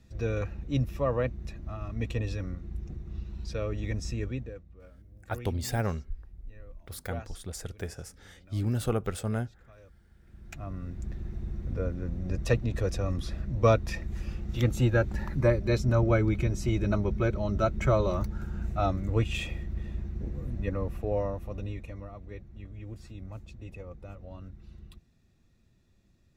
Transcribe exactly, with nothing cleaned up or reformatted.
the infrared uh, mechanism. So you can see a bit of, uh, atomizaron los campos, las certezas, y una sola persona. Um, the, the, the technical terms, but you can see that, that there's no way we can see the number plate on that trailer, um, which, you know, for for the new camera upgrade, you, you would see much detail of that one.